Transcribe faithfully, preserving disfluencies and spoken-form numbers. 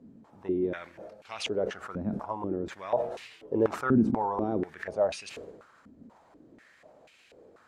the um, cost reduction for the homeowner as well. And then third is more reliable because our system